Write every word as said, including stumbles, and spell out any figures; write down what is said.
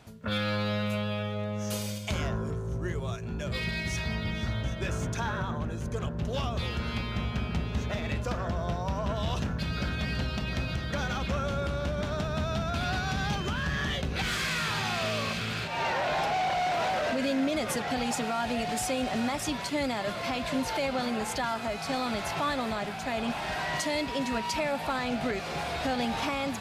Everyone knows this town is gonna blow, and it's all gonna blow right now! Within minutes of police arriving at the scene, a massive turnout of patrons farewelling the Star Hotel on its final night of trading turned into a terrifying group, hurling cans,